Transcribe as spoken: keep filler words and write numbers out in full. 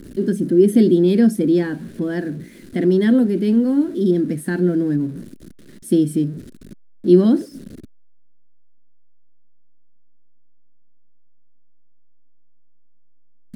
si tuviese el dinero sería poder terminar lo que tengo y empezar lo nuevo. Sí, sí. ¿Y vos?